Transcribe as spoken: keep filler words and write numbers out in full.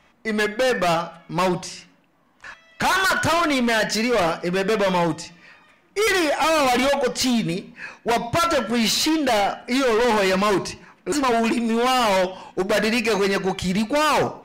imebeba mauti. Kama tauni imeachiliwa imebeba mauti, ili hawa walioko chini wapate kuishinda hiyo roho ya mauti, lazima ulimi wao ubadilike kwenye kukiri kwao.